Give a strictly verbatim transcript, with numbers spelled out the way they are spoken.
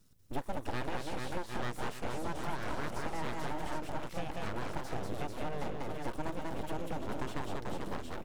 যখন গ্রামের সাধু সমাজে সর্বদা আমার ছেলে আচরণ সম্পর্কে আমার কাছে অভিযোগ করলেন, তখন আমি প্রচন্ড হতাশার সাথে বসলাম।